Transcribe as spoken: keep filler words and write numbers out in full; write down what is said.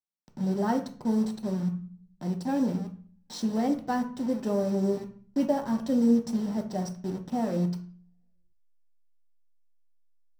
and a light cold tone, and turning, she went back to the drawing-room, whither afternoon tea had just been carried.